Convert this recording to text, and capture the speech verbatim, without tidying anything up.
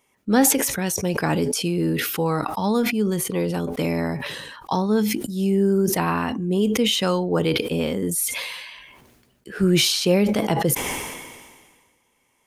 must express my gratitude for all of you listeners out there, all of you that made the show what it is, who shared the episode